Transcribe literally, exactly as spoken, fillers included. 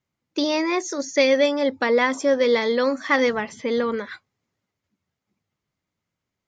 Tiene su sede en el Palacio de la Lonja de Barcelona.